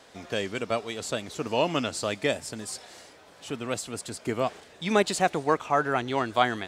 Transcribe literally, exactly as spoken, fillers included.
David, about what you're saying. It's sort of ominous, I guess, and it's should the rest of us just give up? You might just have to work harder on your environment.